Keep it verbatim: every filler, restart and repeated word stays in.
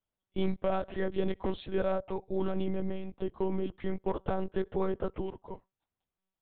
In patria viene considerato unanimemente come il più importante poeta turco.